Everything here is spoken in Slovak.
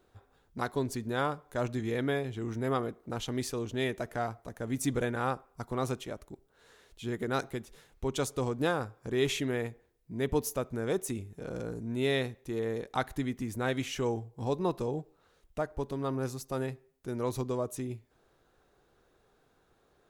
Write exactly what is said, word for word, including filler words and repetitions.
Na konci dňa každý vieme, že už nemáme, naša myseľ už nie je taká, taká vycibrená ako na začiatku. Čiže keď, na, keď počas toho dňa riešime nepodstatné veci, e, nie tie aktivity s najvyššou hodnotou, tak potom nám nezostane ten rozhodovací